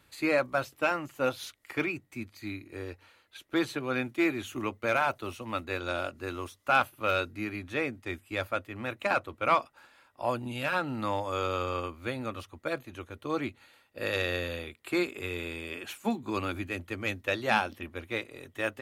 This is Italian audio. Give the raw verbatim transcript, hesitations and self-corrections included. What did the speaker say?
si è abbastanza scritici eh, spesso e volentieri sull'operato insomma della, dello staff dirigente, chi ha fatto il mercato, però ogni anno eh, vengono scoperti giocatori eh, che eh, sfuggono evidentemente agli altri, perché eh, te